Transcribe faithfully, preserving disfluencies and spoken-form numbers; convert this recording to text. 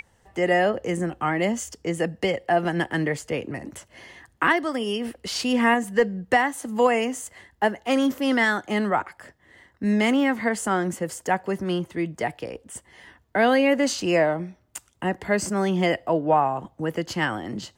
Ditto is an artist is a bit of an understatement. I believe she has the best voice of any female in rock. Many of her songs have stuck with me through decades. Earlier this year, I personally hit a wall with a challenge.